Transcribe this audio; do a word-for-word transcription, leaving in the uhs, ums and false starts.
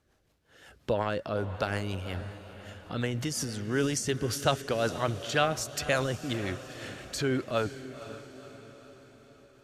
by obeying him. I mean, this is really simple stuff, guys. I'm just telling you to obey.